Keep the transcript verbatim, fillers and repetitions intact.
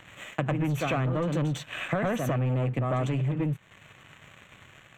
had been strangled and her semi-naked body had been